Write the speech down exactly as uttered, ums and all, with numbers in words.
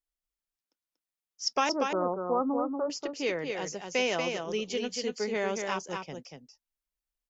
Spider-Girl formally first appeared as a failed Legion of Superheroes applicant.